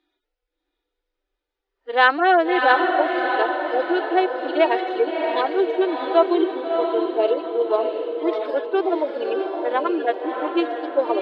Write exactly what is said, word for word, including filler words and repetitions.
রামায়ণে রাম ও সীতা অযোধ্যায় ফিরে আসলে মানুষজন দীপাবলি উদযাপন করে এবং এই সত্যতম দিনে রাম রাজ্য প্রতিষ্ঠিত হয়।